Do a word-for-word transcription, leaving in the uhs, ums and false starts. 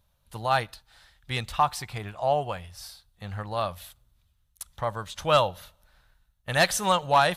Delight, be intoxicated always in her love. Proverbs twelve. An excellent wife